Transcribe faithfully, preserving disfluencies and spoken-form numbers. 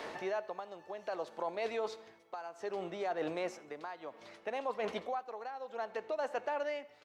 tomando en cuenta los promedios para hacer un día del mes de mayo. Tenemos veinticuatro grados durante toda esta tarde